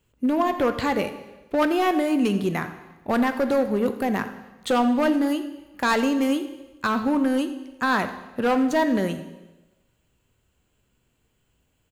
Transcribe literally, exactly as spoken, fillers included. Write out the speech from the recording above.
ᱱᱚᱣᱟ ᱴᱚᱴᱷᱟ ᱨᱮ ᱯᱚᱱᱭᱟ ᱱᱟᱹᱭ ᱞᱤᱸᱜᱤᱱᱟ, ᱚᱱᱟ ᱠᱚᱫᱚ ᱦᱩᱭᱩᱜ ᱠᱟᱱᱟ ᱪᱚᱢᱵᱚᱞ ᱱᱟᱹᱭ, ᱠᱟᱞᱤ ᱱᱟᱹᱭ, ᱟᱦᱩ ᱱᱟᱹᱭ ᱟᱨ ᱨᱚᱢᱡᱟᱱ ᱱᱟᱹᱭ।